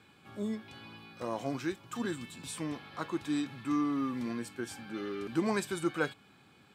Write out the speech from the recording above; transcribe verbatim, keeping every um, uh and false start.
où euh, ranger tous les outils. Ils sont à côté de mon espèce de, de, mon espèce de plaque.